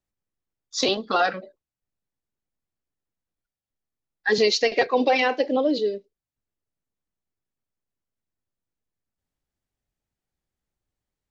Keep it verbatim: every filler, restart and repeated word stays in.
Sim, claro. A gente tem que acompanhar a tecnologia.